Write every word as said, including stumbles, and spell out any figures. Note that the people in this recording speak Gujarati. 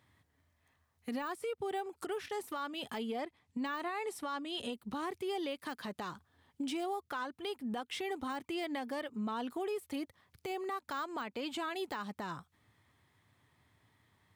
રાસીપુરમ કૃષ્ણસ્વામી અય્યર નારાયણસ્વામી એક ભારતીય લેખક હતા, જેઓ કાલ્પનિક દક્ષિણ ભારતીય નગર માલગુડી સ્થિત તેમના કામ માટે જાણીતા હતા.